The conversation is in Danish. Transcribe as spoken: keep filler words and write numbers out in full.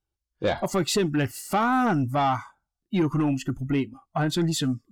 Ja. Og for eksempel, at faren var i økonomiske problemer, og han så ligesom